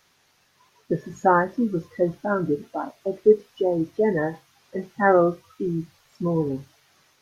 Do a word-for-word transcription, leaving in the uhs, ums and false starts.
The society was co-founded by Edward J. Jenner and Harold E. Smalley.